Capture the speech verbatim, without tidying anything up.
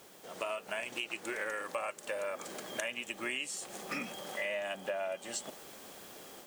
about ninety degree or about uh, ninety degrees, and uh, just